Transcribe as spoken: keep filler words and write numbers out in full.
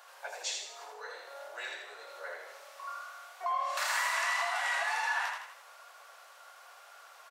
I think she's great, really, really great.